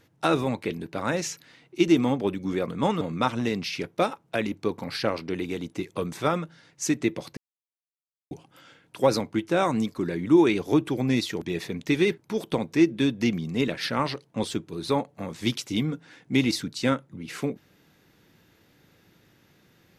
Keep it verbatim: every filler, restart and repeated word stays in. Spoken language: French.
avant qu'elle ne paraisse, et des membres du gouvernement, dont Marlène Schiappa, à l'époque en charge de l'égalité homme-femme, s'était portée. Trois ans plus tard, Nicolas Hulot est retourné sur B F M T V pour tenter de déminer la charge en se posant en victime, mais les soutiens lui font